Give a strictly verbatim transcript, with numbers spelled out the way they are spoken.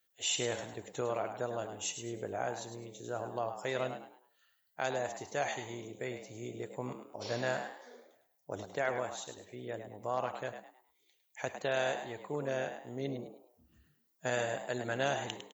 الشيخ الدكتور عبد الله بن شبيب العازمي جزاه الله خيرا على افتتاحه لبيته لكم ولنا وللدعوة السلفية المباركة، حتى يكون من المناهل